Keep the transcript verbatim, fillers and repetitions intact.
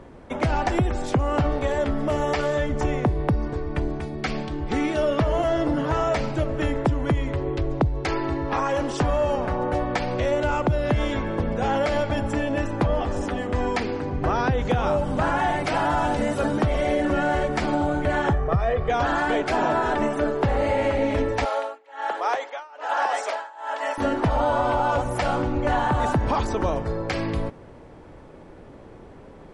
Possible.